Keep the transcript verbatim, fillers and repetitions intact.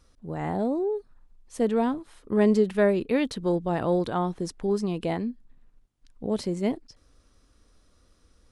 "Well?" said Ralph, rendered very irritable by old Arthur's pausing again. "What is it?"